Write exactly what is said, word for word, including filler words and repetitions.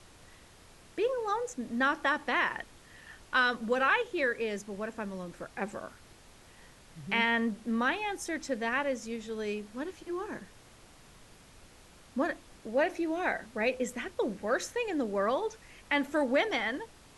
being alone's not that bad. Um, what I hear is, but what if I'm alone forever? Mm-hmm. And my answer to that is usually, what if you are? What, what if you are, right? Is that the worst thing in the world? And for women,